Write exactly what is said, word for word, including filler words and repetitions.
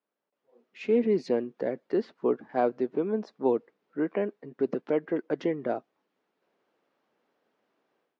She reasoned that this would have the women's vote written into the federal agenda.